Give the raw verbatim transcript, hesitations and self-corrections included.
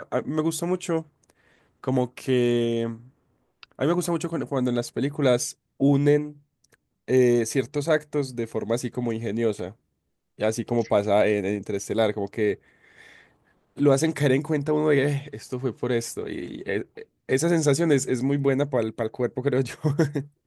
a- me gusta mucho como que... A mí me gusta mucho cuando, cuando en las películas unen eh, ciertos actos de forma así como ingeniosa. Y así como pasa en, en Interestelar, como que lo hacen caer en cuenta uno de "Eh, esto fue por esto". Y eh, eh, esa sensación es, es muy buena para el, cuerpo, creo yo.